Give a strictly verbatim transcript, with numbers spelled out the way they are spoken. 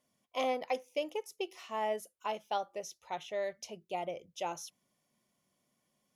And I think it's because I felt this pressure to get it just